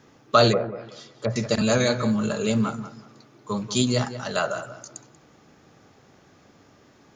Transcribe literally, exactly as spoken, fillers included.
Vale, casi tan larga como la lema, con quilla alada.